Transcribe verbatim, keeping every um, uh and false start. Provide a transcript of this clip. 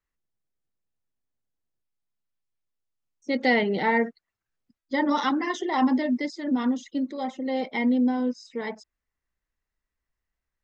সেটাই। আর জানো, আমরা আসলে আমাদের দেশের মানুষ কিন্তু আসলে অ্যানিমালস রাইটস